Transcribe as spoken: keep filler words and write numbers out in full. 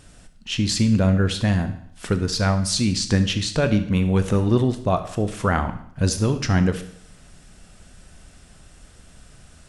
She seemed to understand, for the sound ceased and she studied me with a little thoughtful frown, as though trying to